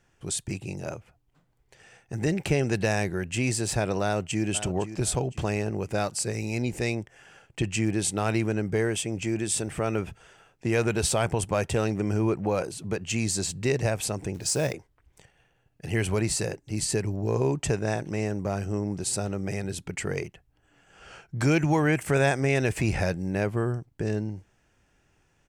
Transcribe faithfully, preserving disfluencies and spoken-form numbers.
was speaking of. And then came the dagger. Jesus had allowed Judas to work this whole plan without saying anything to Judas, not even embarrassing Judas in front of the other disciples by telling them who it was. But Jesus did have something to say. And here's what he said. He said, "Woe to that man by whom the Son of Man is betrayed. Good were it for that man if he had never been